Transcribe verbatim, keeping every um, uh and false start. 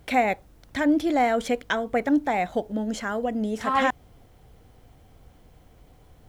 แขกท่านที่แล้วเช็คเอาท์ไปตั้งแต่หกโมงเช้าวันนี้ค่ะ